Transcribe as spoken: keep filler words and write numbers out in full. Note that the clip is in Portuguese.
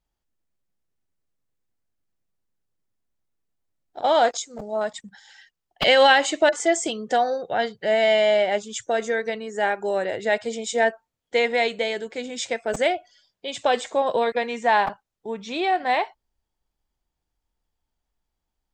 Ótimo, ótimo. Eu acho que pode ser assim. Então, a, é, a gente pode organizar agora, já que a gente já teve a ideia do que a gente quer fazer, a gente pode co- organizar o dia, né?